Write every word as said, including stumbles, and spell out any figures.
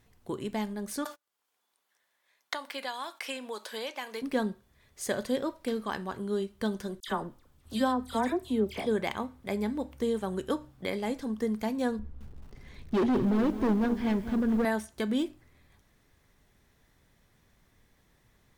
của Ủy ban năng suất. Trong khi đó, khi mùa thuế đang đến gần, Sở Thuế Úc kêu gọi mọi người cần thận trọng do có rất nhiều kẻ lừa đảo đã nhắm mục tiêu vào người Úc để lấy thông tin cá nhân. Dữ liệu mới từ ngân hàng Commonwealth cho biết